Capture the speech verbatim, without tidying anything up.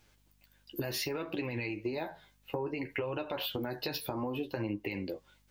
La seva primera idea fou d'incloure personatges famosos de Nintendo.